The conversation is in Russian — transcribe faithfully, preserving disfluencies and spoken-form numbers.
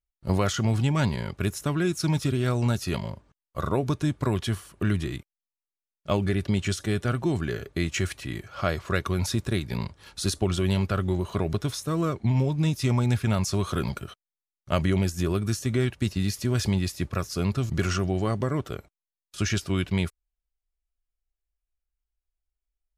Вашему вниманию представляется материал на тему «Роботы против людей». Алгоритмическая торговля эйч эф ти (High Frequency Trading) с использованием торговых роботов стала модной темой на финансовых рынках. Объемы сделок достигают пятьдесят-восемьдесят процентов биржевого оборота. Существует миф